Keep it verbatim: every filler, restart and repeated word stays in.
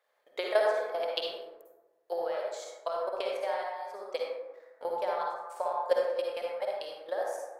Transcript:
detergent है ए O H और वो कैसे आयनाइज होते हैं, वो क्या फॉर्म करते हैं हमें ए प्लस